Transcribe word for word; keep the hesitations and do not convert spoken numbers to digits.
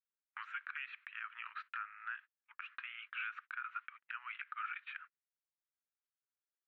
Muzyka i śpiew nieustanny, uczty i igrzyska zapełniały jego życie.